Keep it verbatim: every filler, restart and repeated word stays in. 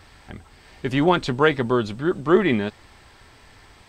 If you want to break a bird's broodiness,